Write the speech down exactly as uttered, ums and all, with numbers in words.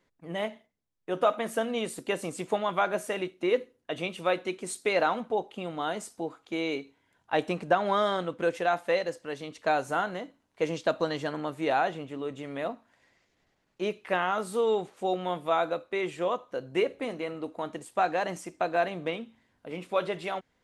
né? Eu tô pensando nisso, que assim, se for uma vaga C L T, a gente vai ter que esperar um pouquinho mais, porque aí tem que dar um ano pra eu tirar férias pra gente casar, né? Porque a gente tá planejando uma viagem de lua de mel. E caso for uma vaga P J, dependendo do quanto eles pagarem, se pagarem bem, a gente pode adiar um.